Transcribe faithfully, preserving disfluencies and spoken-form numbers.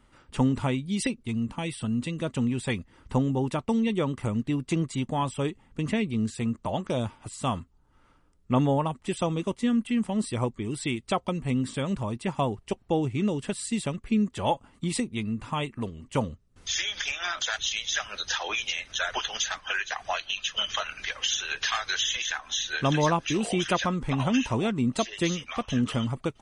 重提意識形態純正嘅重要性，同毛澤東一樣強調政治掛帥，並且形成黨嘅核心。林和立接受美國之音專訪時候表示，習近平上台之後，逐步顯露出思想偏左、意識形態濃重。習近平在執政的頭一年，在不同場合的講話已經充分表示他的思想是。林和立表示，習近平響頭一年執政不同場合嘅